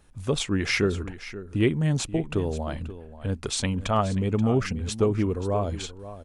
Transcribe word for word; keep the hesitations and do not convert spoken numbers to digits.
Thus reassured, the ape-man spoke to the lion, and at the same time made a motion as though he would arise.